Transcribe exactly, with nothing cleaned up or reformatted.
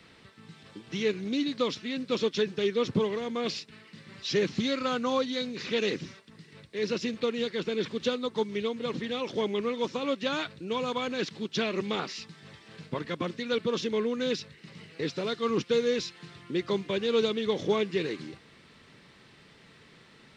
diez mil doscientos ochenta y dos programas se cierran hoy en Jerez. Esa sintonía que están escuchando con mi nombre al final, Juan Manuel Gonzalo, ya no la van a escuchar más, porque a partir del próximo lunes estará con ustedes mi compañero y amigo Juan Yeregui.